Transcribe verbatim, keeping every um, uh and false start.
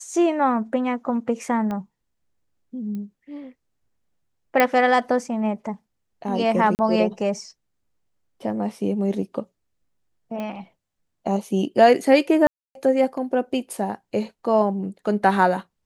Sí, no, piña con pizza no. Mm. Prefiero la tocineta y Ay, el qué jamón y el ricura. queso. Chama, sí, es muy rico. Eh, Así. Ga- ¿Sabes qué? Estos días compro pizza? Es con, con tajada.